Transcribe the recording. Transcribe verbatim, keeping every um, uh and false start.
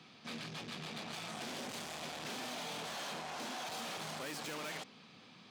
Ladies and gentlemen, I can